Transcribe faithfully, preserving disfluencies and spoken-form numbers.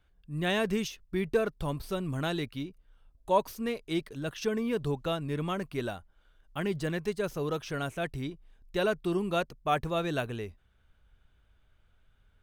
न्यायाधीश Peter Thompson म्हणाले की, कॉक्सने एक लक्षणीय धोका निर्माण केला आणि जनतेच्या संरक्षणासाठी त्याला तुरुंगात पाठवावे लागले.